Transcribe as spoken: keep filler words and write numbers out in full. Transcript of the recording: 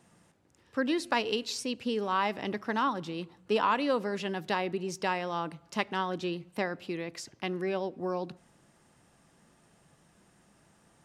Produced by H C P Live Endocrinology, the audio version of Diabetes Dialogue, Technology, Therapeutics, and Real-World